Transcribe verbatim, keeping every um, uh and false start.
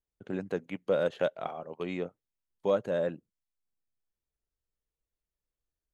فكرة إن أنت تجيب بقى شقة عربية في وقت أقل.